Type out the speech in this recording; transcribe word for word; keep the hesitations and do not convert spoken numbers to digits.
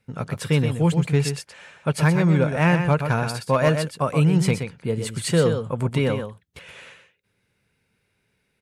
og Katrine Rosenqvist, og Tankemøller er en podcast, hvor alt og ingenting bliver diskuteret og vurderet.